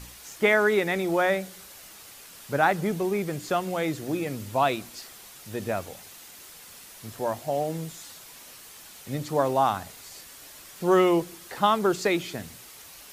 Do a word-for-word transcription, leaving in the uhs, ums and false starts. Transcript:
scary in any way, but I do believe in some ways we invite the devil into our homes and into our lives through conversation,